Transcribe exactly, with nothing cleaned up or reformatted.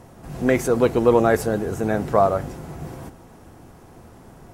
makes it look a little nicer as an end product.